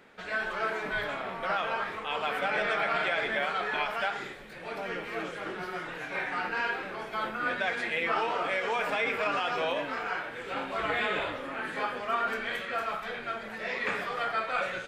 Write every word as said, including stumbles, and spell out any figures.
Μπράβο, αλλά αυτά δεν είναι χιλιάρικα. Αυτά... Εντάξει, εγώ, εγώ θα ήθελα να δω.